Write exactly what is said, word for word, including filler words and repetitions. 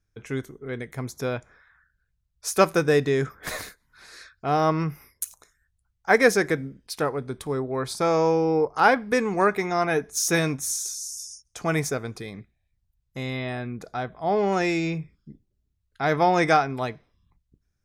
the truth when it comes to stuff that they do. um, I guess I could start with the Toy War. So I've been working on it since twenty seventeen, and I've only I've only gotten like